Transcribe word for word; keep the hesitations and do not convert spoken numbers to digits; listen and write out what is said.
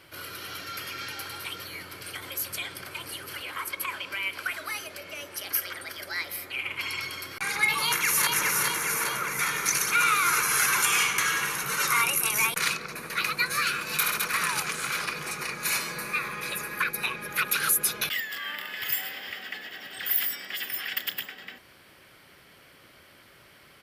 Thank you, young visitor. Thank you for your hospitality, Brad. By the way, Enrique, Jack's sleeping with your wife.